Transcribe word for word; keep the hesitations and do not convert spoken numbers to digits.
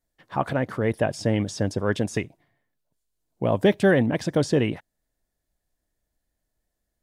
How can I create that same sense of urgency? Well, Victor in Mexico City.